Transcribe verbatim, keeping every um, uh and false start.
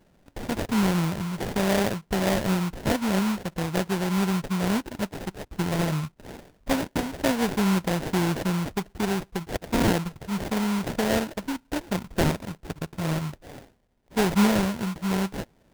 Second in the Chair of Blair and Edmonds at their regular meeting tonight at six p.m. Senate also resumed negotiations with Peter Fitzgerald concerning the sale of a different set of public land. Here's more in tonight's